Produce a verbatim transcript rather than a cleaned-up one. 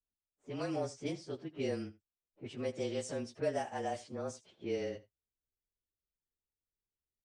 c'est moins mon style, surtout que, que je m'intéresse un petit peu à la, à la finance, puis que